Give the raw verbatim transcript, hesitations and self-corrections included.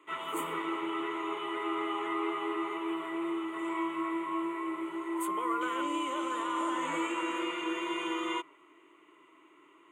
Tomorrowland.